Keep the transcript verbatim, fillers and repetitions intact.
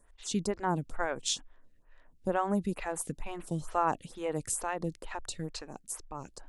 She did not approach, but only because the painful thought he had excited kept her to that spot.